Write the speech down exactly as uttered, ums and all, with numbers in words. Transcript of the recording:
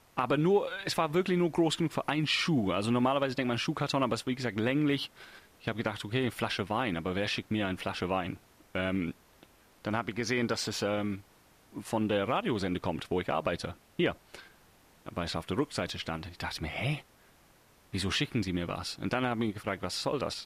Aber nur, es war wirklich nur groß genug für einen Schuh. Also normalerweise denkt man Schuhkarton, aber es ist wie gesagt länglich. Ich habe gedacht, okay, eine Flasche Wein, aber wer schickt mir eine Flasche Wein? Ähm, dann habe ich gesehen, dass es ähm, von der Radiosende kommt, wo ich arbeite. Hier. Weil es auf der Rückseite stand. Ich dachte mir, hä? Wieso schicken sie mir was? Und dann habe ich mich gefragt, was soll das?